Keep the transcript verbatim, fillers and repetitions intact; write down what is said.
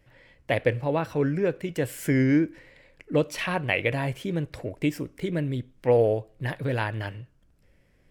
แต่เป็นเพราะว่าเขาเลือกที่จะซื้อรสชาติไหนก็ได้ที่มันถูกที่สุดที่มันมีโปรณเวลานั้น